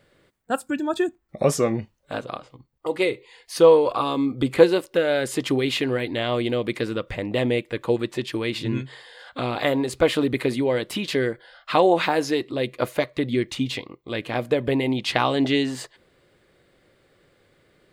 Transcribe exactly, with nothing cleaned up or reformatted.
that's pretty much it. Awesome. That's awesome. Okay, so um, because of the situation right now, you know, because of the pandemic, the COVID situation, mm-hmm. uh, and especially because you are a teacher, how has it like affected your teaching? Like, have there been any challenges?